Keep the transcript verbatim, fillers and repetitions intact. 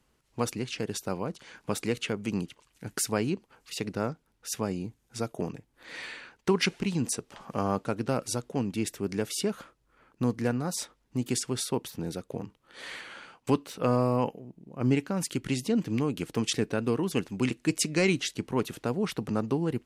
Вас легче арестовать, вас легче обвинить. А к своим всегда свои законы. Тот же принцип, когда закон действует для всех, но для нас некий свой собственный закон. Вот э, американские президенты, многие, в том числе Теодор Рузвельт, были категорически против того, чтобы на долларе